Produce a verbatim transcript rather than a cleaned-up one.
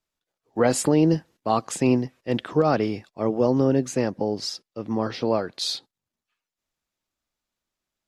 Wrestling, boxing, and karate are well-known examples of martial arts.